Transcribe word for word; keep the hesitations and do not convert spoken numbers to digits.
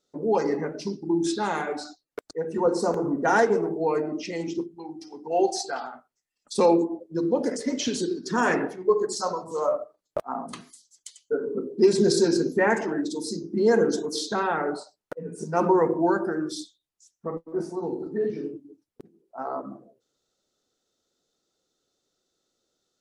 war, you'd have two blue stars. If you had someone who died in the war, you change the blue to a gold star. So you look at pictures at the time. If you look at some of the, um, the, the businesses and factories, you'll see banners with stars, and it's the number of workers from this little division. Um,